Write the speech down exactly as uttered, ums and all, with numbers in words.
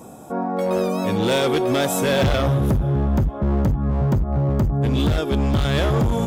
In love with myself, in love with my own